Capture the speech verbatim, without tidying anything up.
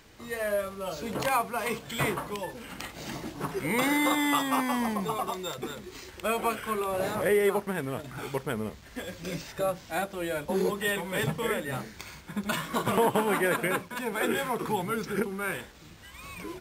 Jävlar. Så jävla äckligt. Mm. Jag bara kolla vad det är. Hej, hej, bort med händerna. Bort med händerna. Diska, ät och hjälp. Och G L själv får välja. Åh, G L själv. Vad är det för kommer ut på mig?